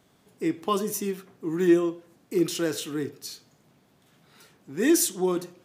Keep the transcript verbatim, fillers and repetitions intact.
a positive real interest rate. This would